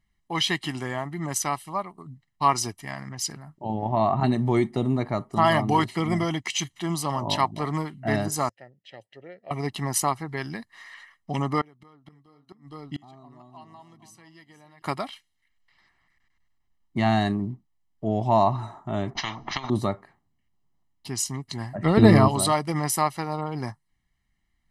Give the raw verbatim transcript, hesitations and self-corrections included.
O şekilde yani bir mesafe var. Farz et yani mesela. Oha, hani boyutlarını da kattığın Aynen zaman diyorsun boyutlarını yani. böyle küçülttüğüm zaman Allah. çaplarını belli Evet. zaten çapları. Aradaki mesafe belli. Onu böyle böldüm böldüm böldüm. İyice anla- Anladım. anlamlı bir sayıya gelene kadar. Yani oha, evet, uzak. Kesinlikle. Öyle Aşırı ya uzak. uzayda mesafeler öyle.